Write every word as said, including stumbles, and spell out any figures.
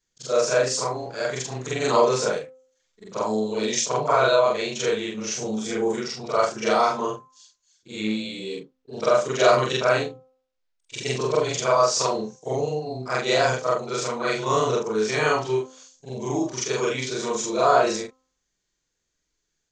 da série são, é a questão criminal da série. Então, eles estão paralelamente ali nos fundos envolvidos com tráfico de arma, e um tráfico de arma que, tá em, que tem totalmente relação com a guerra que está acontecendo na Irlanda, por exemplo, com grupos terroristas em outros lugares.